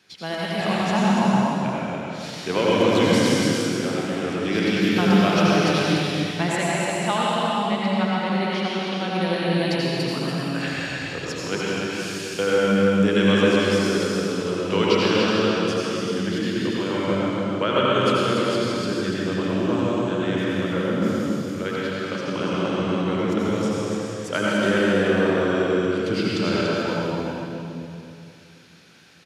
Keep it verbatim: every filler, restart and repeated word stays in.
Ich war da ja auch gesagt. Der war auch süß. Also negativ. Weil es ja ganz tausend Momente macht, wenn wir geschafft haben, immer wieder negativ zu machen. Das ist korrekt. Ähm, der, der war sehr süß. Deutsch, das ist mir wichtig auf Mallorca. Weil man dazu sagen muss, dass wir hier in der Manova, in der Nähe von Magaluf, vielleicht das mal an Magaluf verlassen, ist einer der britischen Teile.